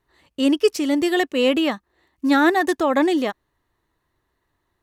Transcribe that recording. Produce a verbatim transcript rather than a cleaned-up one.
എനിക്ക് ചിലന്തികളെ പേടിയാ. ഞാൻ അത് തൊടണില്ല.